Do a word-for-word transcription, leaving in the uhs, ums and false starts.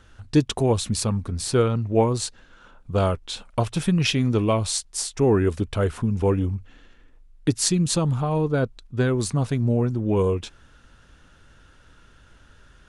did cause me some concern was that after finishing the last story of the Typhoon volume, it seemed somehow that there was nothing more in the world.